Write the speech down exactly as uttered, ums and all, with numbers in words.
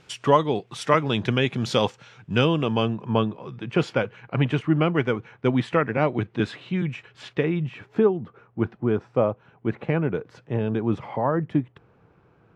struggle, struggling to make himself known among among just that. I mean, just remember that that we started out with this huge stage filled with with uh, with candidates, and it was hard to